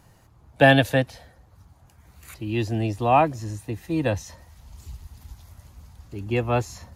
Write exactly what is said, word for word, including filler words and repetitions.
benefit to using these logs is they feed us. They give us